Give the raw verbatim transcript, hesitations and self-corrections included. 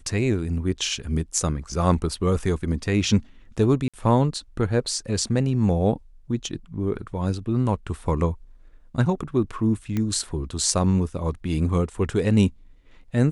tale in which, amid some examples worthy of imitation, there will be found perhaps as many more which it were advisable not to follow. I hope it will prove useful to some without being hurtful to any, and